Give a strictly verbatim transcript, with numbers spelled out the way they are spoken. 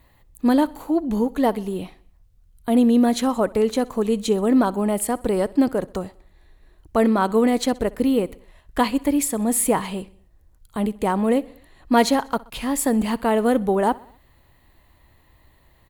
मला खूप भूक लागलीये आणि मी माझ्या हॉटेलच्या खोलीत जेवण मागवण्याचा प्रयत्न करतोय, पण मागवण्याच्या प्रक्रियेत काहीतरी समस्या आहे आणि त्यामुळे माझ्या अख्ख्या संध्याकाळवर बोळा